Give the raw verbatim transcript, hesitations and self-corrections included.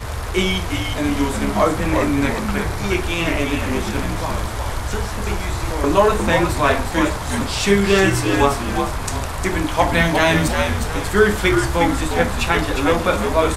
E, E, and then yours is going to open, and then they're going to click E again, and then yours is going to close. So this can be used for a lot of things like first-person shooters, or even top-down games. It's very flexible, you just have to change it a little bit for those